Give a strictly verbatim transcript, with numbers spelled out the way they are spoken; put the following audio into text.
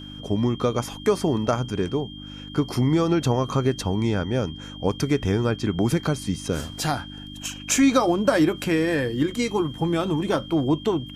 고물가가 섞여서 온다 하더라도 그 국면을 정확하게 정의하면 어떻게 대응할지를 모색할 수 있어요. 자, 추위가 온다 이렇게 일기예보를 보면 우리가 또 옷도